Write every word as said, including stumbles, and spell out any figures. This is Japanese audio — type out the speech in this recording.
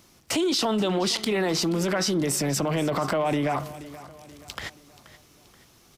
テンションでも押し切れないし難しいんですよね、その辺の関わりが。